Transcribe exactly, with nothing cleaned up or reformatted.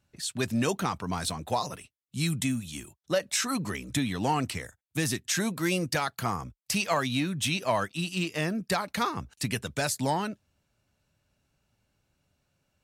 with no compromise on quality. You do you. Let TruGreen do your lawn care. Visit True Green dot com, T R U G R E E N dot com to get the best lawn